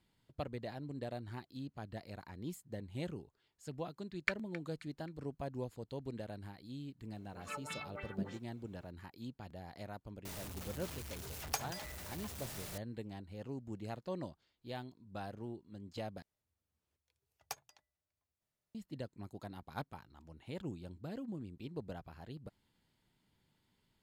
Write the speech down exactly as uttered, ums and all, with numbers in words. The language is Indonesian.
Perbedaan Bundaran H I pada era Anies dan Heru. Sebuah akun Twitter mengunggah cuitan berupa dua foto Bundaran H I dengan narasi soal perbandingan Bundaran H I pada era pemerintahan Gubernur D K I Jakarta Anies Baswedan dengan Heru Budi Hartono yang baru menjabat. Anies tidak melakukan apa-apa, namun Heru yang baru memimpin beberapa hari